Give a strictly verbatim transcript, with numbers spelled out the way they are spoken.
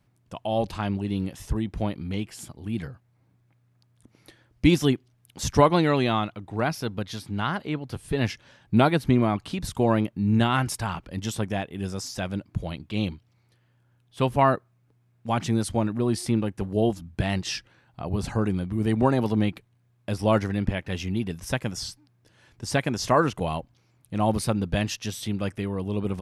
the all-time leading three-point makes leader. Beasley struggling early on, aggressive, but just not able to finish. Nuggets, meanwhile, keep scoring nonstop, and just like that, it is a seven-point game. So far, watching this one, it really seemed like the Wolves bench uh, was hurting them. They weren't able to make as large of an impact as you needed. The second the, the second the starters go out, and all of a sudden the bench just seemed like they were a little bit of